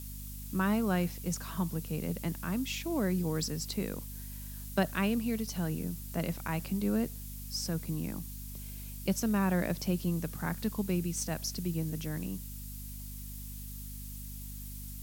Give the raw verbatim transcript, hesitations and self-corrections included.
My life is complicated, and I'm sure yours is too. But I am here to tell you that if I can do it, so can you. It's a matter of taking the practical baby steps to begin the journey.